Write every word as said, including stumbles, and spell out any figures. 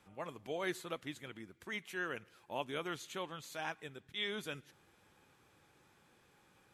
And one of the boys stood up, he's going to be the preacher, and all the other children sat in the pews, and